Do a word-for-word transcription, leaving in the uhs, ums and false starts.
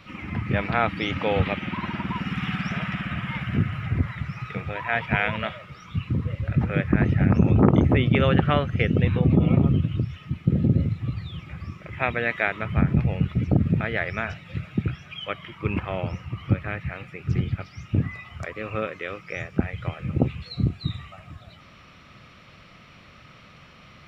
ยามาฮ่าฟีโกครับอยู่อำเภอท่าช้างเนาะอำเภอท่าช้างอีกสี่กิโลจะเข้าเขตในตัวเมืองแล้วครับภาพบรรยากาศมาฝากครับผมพระใหญ่มากวัดพิกุลทองอำเภอท่าช้างสิงห์สีครับไปเที่ยวเถอะเดี๋ยวแก่ตายก่อน